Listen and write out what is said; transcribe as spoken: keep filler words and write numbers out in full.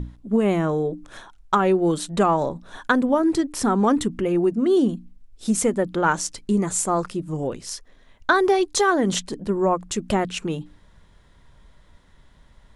"Well, I was dull and wanted someone to play with me," he said at last in a sulky voice, "and I challenged the rock to catch me."